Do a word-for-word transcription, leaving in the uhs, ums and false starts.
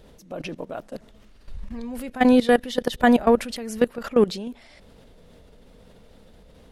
jest bardziej bogaty. Mówi Pani, że pisze też Pani o uczuciach zwykłych ludzi.